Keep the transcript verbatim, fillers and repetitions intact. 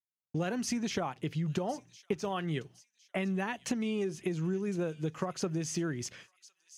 Let him see the shot. If you don't, it's on you. And that to me is is really the the crux of this series.